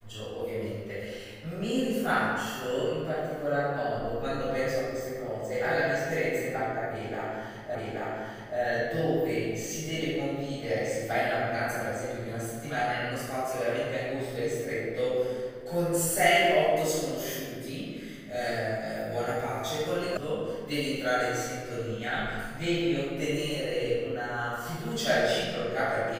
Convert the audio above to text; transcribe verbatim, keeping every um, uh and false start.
Ovviamente. Mi rifaccio in particolar modo quando penso a queste cose alla mia esperienza in barca a vela, eh, dove si deve convivere, si fa in una vacanza per esempio di una settimana in uno spazio veramente angusto e ristretto con sei otto sconosciuti, eh, buona pace, con le devi entrare in sintonia, devi ottenere una fiducia reciproca perché